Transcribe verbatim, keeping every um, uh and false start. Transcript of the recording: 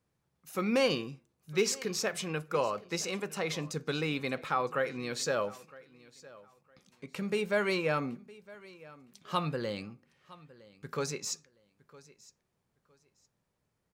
For me, this conception of God, this invitation to believe in a power greater than yourself, it can be very um, humbling because it's